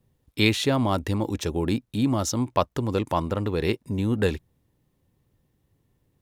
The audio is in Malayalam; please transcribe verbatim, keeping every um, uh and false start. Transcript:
ഏഷ്യാ മാധ്യമ ഉച്ചകോടി ഈ മാസം പത്ത് മുതൽ പന്ത്രണ്ട് വരെ ന്യൂഡൽഹി